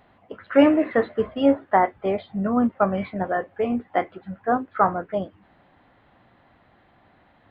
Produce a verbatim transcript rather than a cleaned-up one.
Extremely suspicious that there's no information about brains that didn't come from a brain.